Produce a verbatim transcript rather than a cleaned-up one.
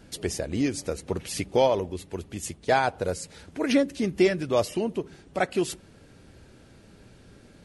especialistas, por psicólogos, por psiquiatras, por gente que entende do assunto, para que os